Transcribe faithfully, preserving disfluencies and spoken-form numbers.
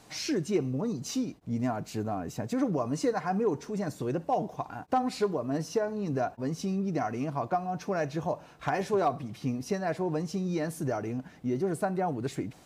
世界模拟器一定要知道一下，就是我们现在还没有出现所谓的爆款，当时我们相应的文心 一点零 也好，刚刚出来之后还说要比拼，现在说文心一言 四点零， 也就是 三点五 的水平。